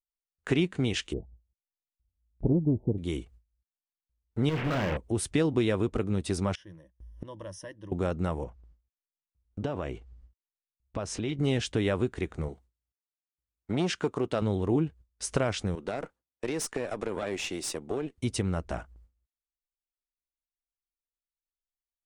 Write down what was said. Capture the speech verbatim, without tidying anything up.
Крик Мишки. Прыгай, Сергей. Не знаю, успел бы я выпрыгнуть из машины, но бросать друга одного. Давай. Последнее, что я выкрикнул. Мишка крутанул руль, страшный удар, резкая обрывающаяся боль и темнота.